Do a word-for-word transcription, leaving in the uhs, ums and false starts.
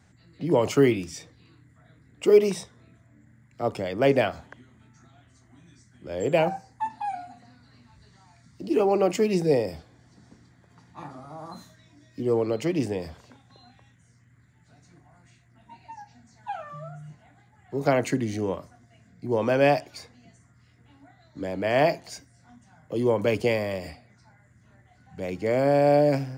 You on treaties. Treaties? Okay, lay down. Lay down. You don't want no treaties then. You don't want no treaties then. What kind of treaties you want? You want Mad Max? Mad Max? Or you want bacon? Bacon?